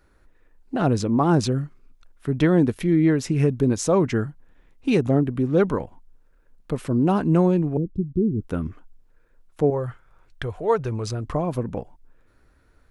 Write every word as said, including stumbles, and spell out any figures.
Not as a miser, for during the few years he had been a soldier, he had learned to be liberal, but from not knowing what to do with them, for to hoard them was unprofitable.